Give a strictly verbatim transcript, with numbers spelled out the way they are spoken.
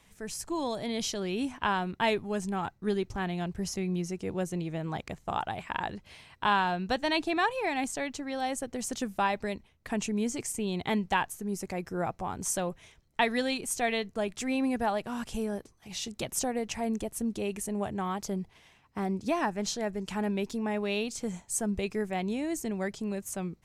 For school, initially, um, I was not really planning on pursuing music. It wasn't even like a thought I had. Um, but then I came out here and I started to realize that there's such a vibrant country music scene, and that's the music I grew up on. So I really started like dreaming about like, oh, okay, I should get started, try and get some gigs and whatnot. And And yeah, eventually I've been kind of making my way to some bigger venues and working with some